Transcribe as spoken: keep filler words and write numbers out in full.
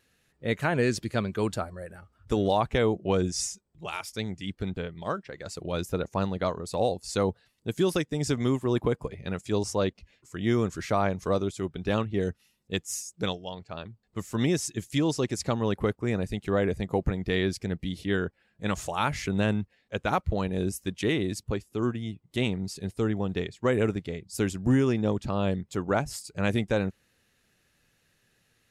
And it kind of is becoming go time right now. The lockout was lasting deep into March, I guess it was, that it finally got resolved. So it feels like things have moved really quickly. And it feels like for you and for Shai and for others who have been down here, it's been a long time. But for me, it's, it feels like it's come really quickly. And I think you're right. I think opening day is going to be here in a flash. And then at that point is the Jays play thirty games in thirty-one days right out of the gate. So there's really no time to rest. And I think that in